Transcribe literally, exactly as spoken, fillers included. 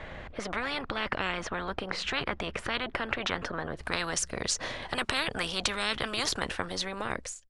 His brilliant black eyes were looking straight at the excited country gentleman with gray whiskers, and apparently he derived amusement from his remarks.